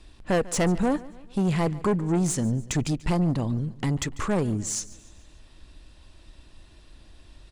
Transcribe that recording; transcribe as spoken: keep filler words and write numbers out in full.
Her temper he had good reason to depend on and to praise.